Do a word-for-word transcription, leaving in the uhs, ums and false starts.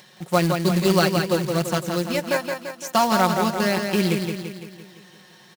буквально подвела итог двадцатого века, стала работа электрика.